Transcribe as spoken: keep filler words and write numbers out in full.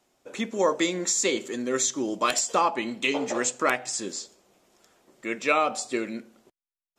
People are being safe in their school by stopping dangerous practices. Good job, student.